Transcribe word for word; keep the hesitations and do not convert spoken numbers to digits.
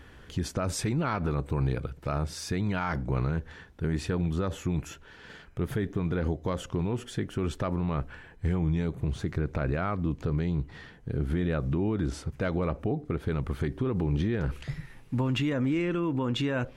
que está sem nada na torneira, está sem água, né? Então esse é um dos assuntos. Prefeito André Rocossi conosco, sei que o senhor estava numa reunião com o secretariado, também eh, vereadores, até agora há pouco, prefeito, na prefeitura, bom dia. Bom dia, Miro, bom dia